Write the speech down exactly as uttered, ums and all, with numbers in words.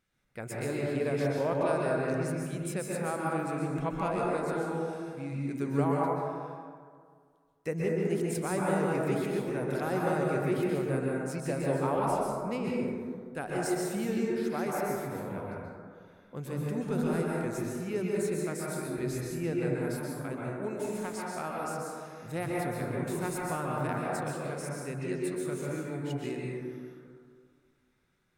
Ganz ehrlich, jeder Sportler, der diesen Bizeps haben will, so wie Popeye oder so, wie The Rock, der nimmt nicht zweimal Gewichte oder dreimal Gewichte und dann sieht er so aus. Nee, da ist viel Schweiß gefordert. Und wenn du bereit bist, hier ein bisschen was zu investieren, dann hast du ein unfassbares Werkzeug, einen unfassbaren Werkzeugkasten, der dir zur Verfügung steht,